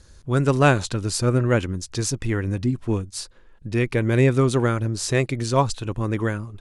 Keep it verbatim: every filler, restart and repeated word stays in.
When the last of the Southern regiments disappeared in the deep woods, Dick and many of those around him sank exhausted upon the ground.